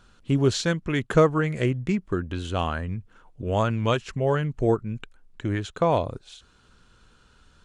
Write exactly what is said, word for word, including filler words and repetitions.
He was simply covering a deeper design, one much more important to his cause.